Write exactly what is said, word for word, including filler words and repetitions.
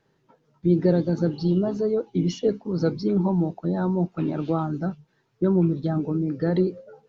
bigaragaza byimazeyo ibisekuruza by'inkomoko y'amoko nyarwanda yo mu miryango migari